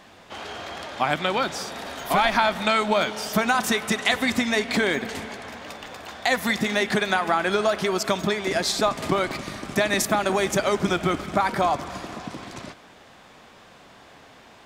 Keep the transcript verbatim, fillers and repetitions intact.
I have no words. I have no words. Fnatic did everything they could. Everything they could in that round. It looked like it was completely a shut book. Dennis found a way to open the book back up.